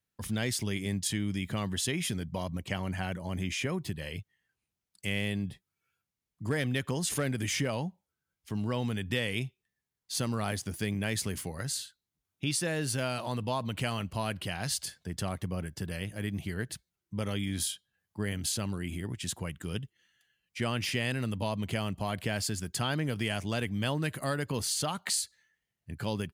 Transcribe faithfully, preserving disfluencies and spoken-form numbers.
nicely into the conversation that Bob McCown had on his show today. And Graham Nichols, friend of the show from Rome in a Day, summarized the thing nicely for us. He says uh, on the Bob McCown podcast, they talked about it today. I didn't hear it, but I'll use Graham's summary here, which is quite good. John Shannon on the Bob McCown podcast says the timing of the Athletic Melnick article sucks and called it